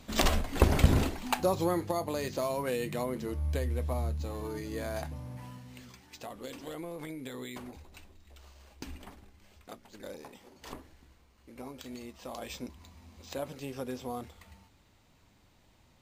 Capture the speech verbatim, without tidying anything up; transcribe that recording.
Doesn't run properly, so we're going to take it apart. So yeah, we start with removing the wheel. That's good. You're going to need size seventy for this one.